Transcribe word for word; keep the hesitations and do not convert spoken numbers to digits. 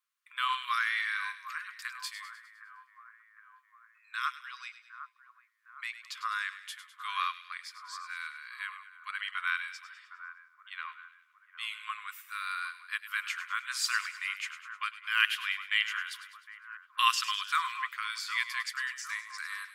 No, I uh, kind of tend to not really make time to go out places. Uh, and what I mean by that is, you know, being one with uh, adventure, not necessarily nature, but actually nature is awesome on its own because you get to experience things and